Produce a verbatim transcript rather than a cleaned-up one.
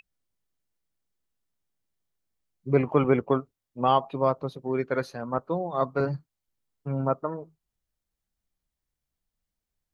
बिल्कुल बिल्कुल, मैं आपकी बातों से पूरी तरह सहमत हूँ। अब मतलब